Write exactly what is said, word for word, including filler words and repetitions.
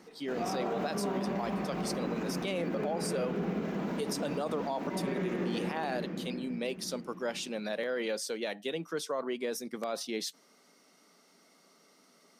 here and say, well, that's the reason why Kentucky's going to win this game, but also it's another opportunity to be had. Can you make some progression in that area? So, yeah, getting Chris Rodriguez and Kavosiey